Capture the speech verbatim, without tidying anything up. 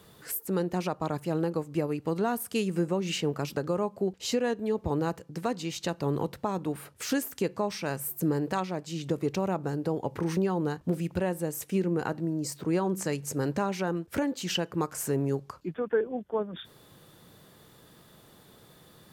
Z cmentarza parafialnego w Białej Podlaskiej wywozi się każdego roku średnio ponad dwadzieścia ton odpadów. Wszystkie kosze z cmentarza dziś do wieczora będą opróżnione, mówi prezes firmy administrującej cmentarzem Franciszek Maksymiuk. I tutaj ukłon